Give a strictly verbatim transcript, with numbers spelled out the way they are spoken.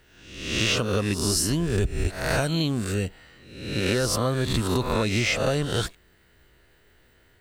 יש שם גם אגוזים ופקנים, ויהיה הזמן לבדוק מה יש בהם.